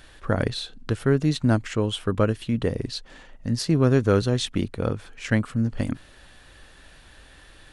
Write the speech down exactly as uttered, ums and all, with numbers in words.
Price, defer these nuptials for but a few days, and see whether those I speak of shrink from the payment.